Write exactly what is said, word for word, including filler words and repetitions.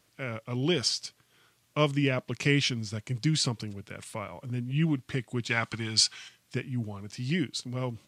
a, a list of the applications that can do something with that file. And then you would pick which app it is that you wanted to use. Well,